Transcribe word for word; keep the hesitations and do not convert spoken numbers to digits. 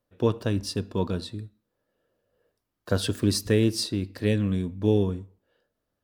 potajice se pogazio. Kad su Filistejci krenuli u boj,